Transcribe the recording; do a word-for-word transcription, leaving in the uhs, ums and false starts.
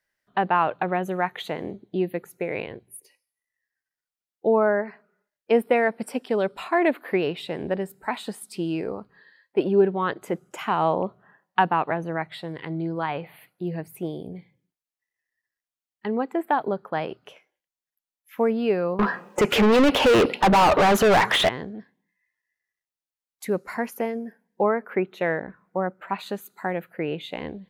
about a resurrection you've experienced? Or is there a particular part of creation that is precious to you that you would want to tell about resurrection and new life you have seen? And what does that look like for you to communicate about resurrection to a person or a creature or a precious part of creation